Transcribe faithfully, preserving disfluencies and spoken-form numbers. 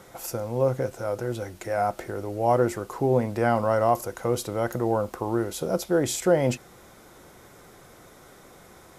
Then look at that, there's a gap here. The waters were cooling down right off the coast of Ecuador and Peru. So that's very strange.